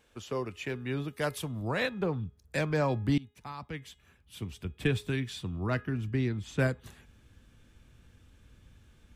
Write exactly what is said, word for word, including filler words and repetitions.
Episode of Chin Music got some random M L B topics, some statistics, some records being set.